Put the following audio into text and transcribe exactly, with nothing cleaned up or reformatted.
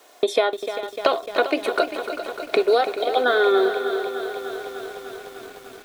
Indonesia tok, tapi juga di luar dikenal.